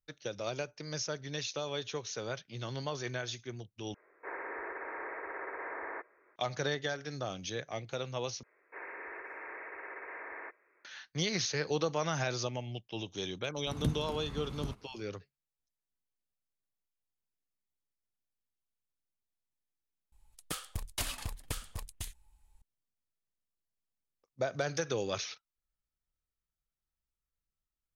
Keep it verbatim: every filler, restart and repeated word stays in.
Hep geldi. Alaaddin mesela güneşli havayı çok sever. İnanılmaz enerjik ve mutlu olur. Ankara'ya geldin daha önce. Ankara'nın havası niyeyse o da bana her zaman mutluluk veriyor. Ben uyandığımda o havayı gördüğümde mutlu oluyorum. Ben, bende de o var.